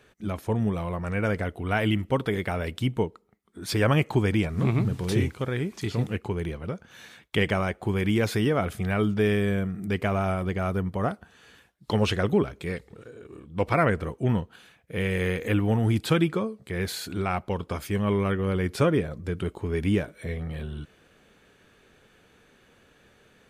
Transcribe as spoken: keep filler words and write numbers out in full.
la fórmula o la manera de calcular el importe que cada equipo... Se llaman escuderías, ¿no? Uh-huh. ¿Me podéis sí. corregir? Sí, Son sí. escuderías, ¿verdad? Que cada escudería se lleva al final de, de, cada, de cada temporada. ¿Cómo se calcula? Que eh, dos parámetros. Uno, eh, el bonus histórico, que es la aportación a lo largo de la historia de tu escudería en el...